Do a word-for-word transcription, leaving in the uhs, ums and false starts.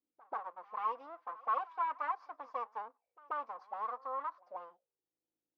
naar de bevrijding van vijf Soldaatse bezetting tijdens Wereldoorlog twee.